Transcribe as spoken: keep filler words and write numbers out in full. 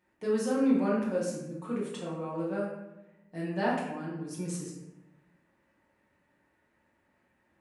There was only one person who could have told Oliver, and that one was Missus